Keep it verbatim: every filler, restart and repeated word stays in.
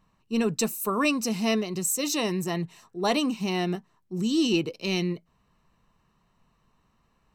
you know, deferring to him in decisions and letting him lead in